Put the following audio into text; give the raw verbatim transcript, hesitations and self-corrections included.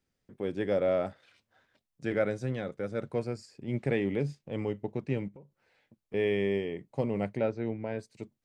que puede llegar a, llegar a enseñarte a hacer cosas increíbles en muy poco tiempo, eh, con una clase de un maestro